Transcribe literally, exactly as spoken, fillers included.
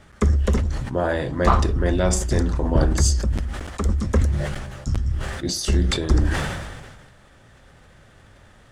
my my my last ten commands is written